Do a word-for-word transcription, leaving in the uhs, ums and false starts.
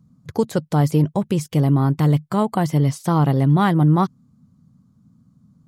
kutsuttaisiin opiskelemaan tälle kaukaiselle saarelle maailman ma-